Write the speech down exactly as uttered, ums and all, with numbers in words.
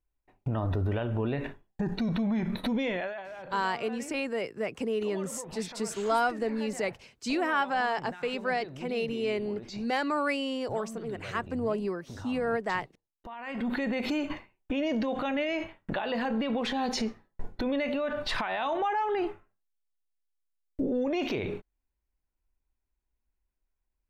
নন্দদুলাল বললেন, তুমি তুমি Uh, and you say that, that Canadians just, just love the music. Do you have a, a favorite Canadian memory or something that happened while you were here that... পাড়ায় ঢুকে দেখি ইনি দোকানে গালে হাত দিয়ে বসে আছে। তুমি নাকি ওর ছায়াও মারাওনি? উনি কে?